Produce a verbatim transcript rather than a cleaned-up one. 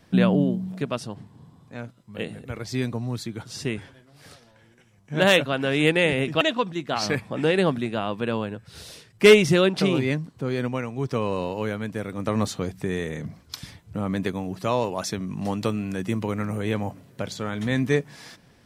Leo, uh, ¿qué pasó? Eh, me, eh, me reciben con música. Sí. No, cuando viene, cuando es complicado, sí. Cuando viene es complicado, pero bueno. ¿Qué dice, Gonchi? Todo bien, todo bien. Bueno, un gusto, obviamente, reencontrarnos este, nuevamente con Gustavo. Hace un montón de tiempo que no nos veíamos personalmente.